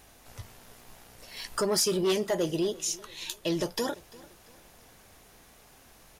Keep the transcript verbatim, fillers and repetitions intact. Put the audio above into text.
Como sirvienta de Griggs, el Dr.